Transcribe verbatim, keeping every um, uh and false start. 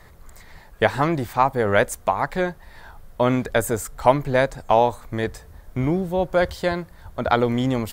Wir haben die Farbe Red Sparkle und es ist komplett auch mit Nuvo-Böckchen und Aluminium